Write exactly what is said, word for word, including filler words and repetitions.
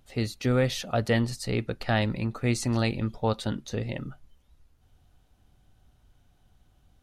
His Jewish identity became increasingly important to him.